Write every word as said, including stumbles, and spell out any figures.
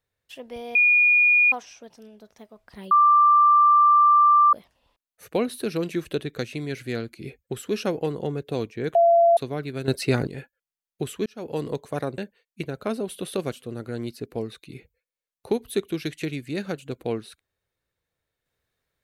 żeby poszły tam do tego kraju. W Polsce rządził wtedy Kazimierz Wielki. Usłyszał on o metodzie, którą stosowali Wenecjanie. Usłyszał on o kwarantannie i nakazał stosować to na granicy Polski. Kupcy, którzy chcieli wjechać do Polski,